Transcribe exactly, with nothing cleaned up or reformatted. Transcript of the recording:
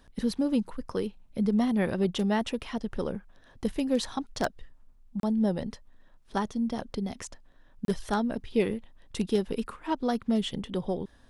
It was moving quickly, in the manner of a geometric caterpillar, the fingers humped up one moment, flattened out the next. The thumb appeared to give a crab-like motion to the whole.